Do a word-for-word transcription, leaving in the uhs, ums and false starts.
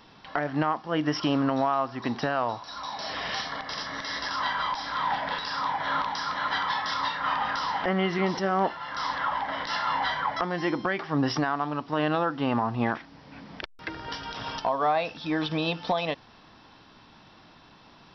I have not played this game in a while, as you can tell. And as you can tell, I'm going to take a break from this now, and I'm going to play another game on here. Alright, here's me playing a